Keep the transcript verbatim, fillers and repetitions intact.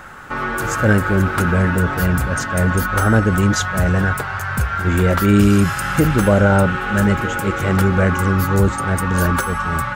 इस तरह के उनके बेड होते हैं, इनका स्टाइल जो पुराना कदीम स्टाइल है ना, तो ये अभी फिर दोबारा मैंने कुछ देखे हैं न्यू बेडरूम, वो इस तरह के डिज़ाइन होते हैं।